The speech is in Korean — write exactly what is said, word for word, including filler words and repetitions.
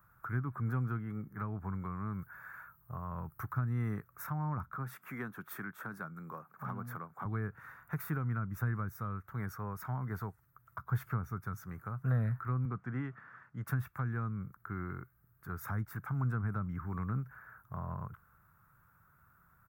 그래도 긍정적이라고 보는 거는 어, 북한이 상황을 악화시키기 위한 조치를 취하지 않는 것. 과거처럼. 음. 과거에 핵실험이나 미사일 발사를 통해서 상황을 계속 악화시켜 왔었지 않습니까? 네. 그런 것들이 이천십팔 년 그 저 사 이칠 판문점 회담 이후로는 어,